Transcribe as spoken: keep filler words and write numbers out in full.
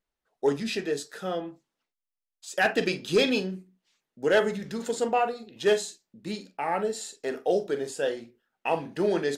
or you should just come at the beginning, whatever you do for somebody, just be honest and open and say, I'm doing this